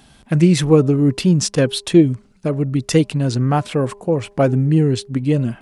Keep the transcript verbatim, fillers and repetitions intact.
And these were the routine steps too, that would be taken as a matter of course by the merest beginner.